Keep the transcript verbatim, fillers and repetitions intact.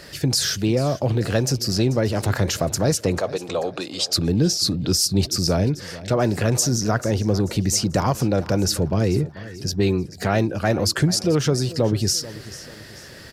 Ich finde es schwer, auch eine Grenze zu sehen, weil ich einfach kein Schwarz-Weiß-Denker bin, glaube ich zumindest, das nicht zu sein. Ich glaube, eine Grenze sagt eigentlich immer so, okay, bis hier darf und dann ist vorbei. Deswegen rein, rein aus künstlerischer Sicht, glaube ich, ist